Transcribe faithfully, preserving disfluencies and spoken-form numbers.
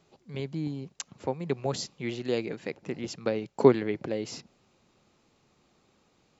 maybe for me the most usually I get affected is by cold replies.